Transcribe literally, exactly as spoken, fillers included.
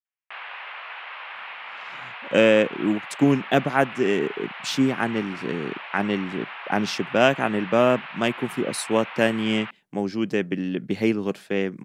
آآ وتكون أبعد آآ شي عن ال عن ال عن الشباك، عن الباب، ما يكون في أصوات تانية موجودة بال بهي الغرفة